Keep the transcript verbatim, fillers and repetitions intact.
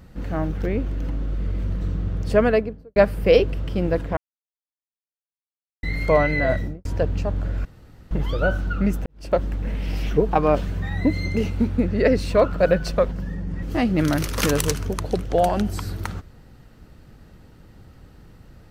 Country. Schau mal, da gibt es sogar Fake-Kindercountry von äh, Mister Choc. Mister was? Mister Choc. Schock? Aber, ja, ist Schock oder Choc? Ja, ich nehme mal wieder so Schokobons.